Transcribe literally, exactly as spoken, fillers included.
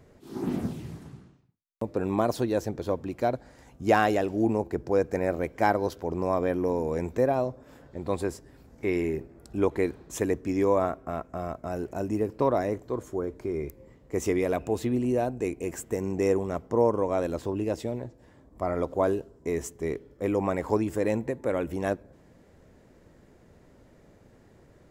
Pero en marzo ya se empezó a aplicar, ya hay alguno que puede tener recargos por no haberlo enterado, entonces eh, lo que se le pidió a, a, a, al, al director, a Héctor, fue que, que si había la posibilidad de extender una prórroga de las obligaciones, para lo cual este, él lo manejó diferente, pero al final